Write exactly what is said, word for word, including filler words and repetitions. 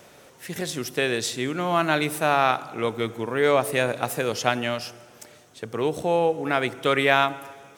Fíjense ustedes, si uno analiza lo que ocurrió hace, hace dos años, se produjo una victoria